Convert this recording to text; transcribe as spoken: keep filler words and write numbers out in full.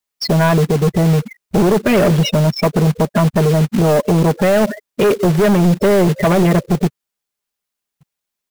nazionali che dei temi europei. Oggi c'è uno sciopero importante a livello europeo e ovviamente il Cavaliere ha potuto